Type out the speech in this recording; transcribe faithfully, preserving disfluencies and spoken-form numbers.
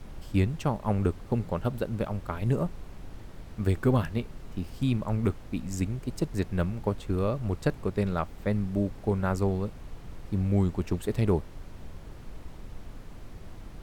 khiến cho ong đực không còn hấp dẫn với ong cái nữa. Về cơ bản ấy, thì khi mà ong đực bị dính cái chất diệt nấm có chứa một chất có tên là phenbuconazole ấy, thì mùi của chúng sẽ thay đổi.